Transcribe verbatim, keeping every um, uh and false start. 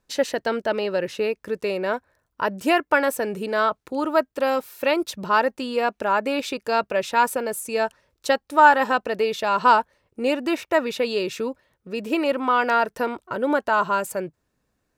दशशतं तमे वर्षे कृतेन अध्यर्पणसन्धिना पूर्वत्र फ्रेञ्च् भारतीय प्रादेशिक प्रशासनस्य चत्वारः प्रदेशाः निर्दिष्टविषयेषु विधिनिर्माणार्थम् अनुमताः सन्ति।